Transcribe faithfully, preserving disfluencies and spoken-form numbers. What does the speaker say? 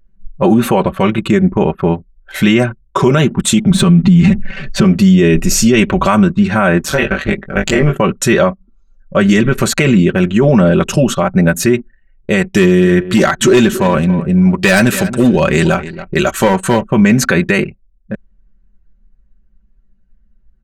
og udfordre folkekirken på at få flere kunder i butikken, som de, som de, de siger i programmet. De har tre reklamefolk til at, at hjælpe forskellige religioner eller trosretninger til at øh, blive aktuelle for en, en moderne forbruger eller, eller for, for, for mennesker i dag.